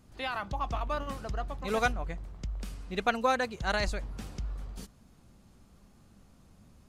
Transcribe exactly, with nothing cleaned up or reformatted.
Tuh yang rampok apa kabar? Udah berapa? Ini lo kan? Oke. Okay. Di depan gua ada arah S W.